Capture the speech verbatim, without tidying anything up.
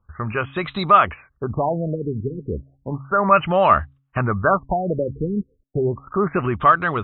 from just sixty bucks, Italian leather jackets, and so much more. And the best part about Quince, they exclusively partner with